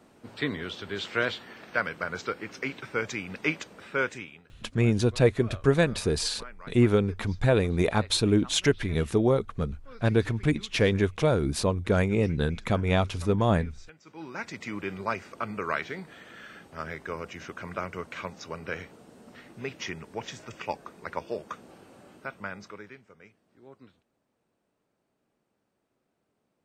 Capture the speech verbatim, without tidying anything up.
Continues to distress. Damn it, Bannister, it's eight thirteen. eight thirteen. Means are taken to prevent this, even compelling the absolute stripping of the workmen and a complete change of clothes on going in and coming out of the mine. Sensible latitude in life underwriting. My God, you should come down to accounts one day. Machin watches the clock like a hawk. That man's got it in for me. You oughtn't